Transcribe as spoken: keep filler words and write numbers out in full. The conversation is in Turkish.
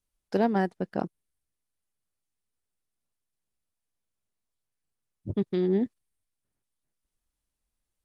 Dur ama hadi bakalım. Hı hı.